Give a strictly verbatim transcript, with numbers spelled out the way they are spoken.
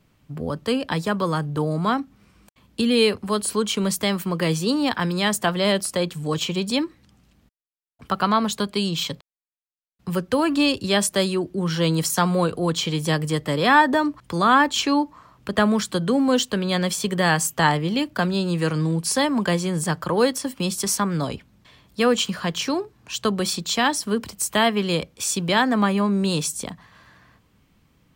работы, а я была дома. Или вот в случае мы стоим в магазине, а меня оставляют стоять в очереди, пока мама что-то ищет. В итоге я стою уже не в самой очереди, а где-то рядом, плачу, потому что думаю, что меня навсегда оставили, ко мне не вернутся, магазин закроется вместе со мной. Я очень хочу, чтобы сейчас вы представили себя на моем месте.